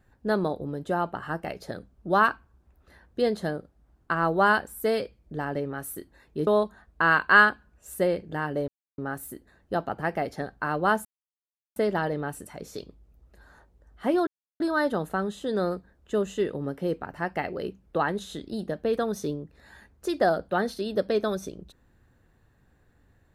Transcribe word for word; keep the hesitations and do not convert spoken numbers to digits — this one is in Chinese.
那么我们就要把它改成哇，变成あわせられます，也就是说あわせられます，要把它改成あわせられます才行。还有另外一种方式呢，就是我们可以把它改为短使役的被动型。记得短使役的被动型